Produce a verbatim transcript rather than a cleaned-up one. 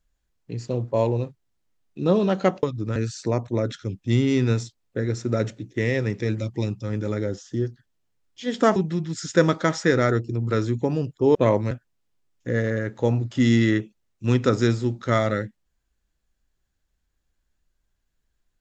em São Paulo, né? Não na Capando, mas lá pro lado de Campinas, pega cidade pequena, então ele dá plantão em delegacia. A gente tá do, do sistema carcerário aqui no Brasil como um todo, né? É como que muitas vezes o cara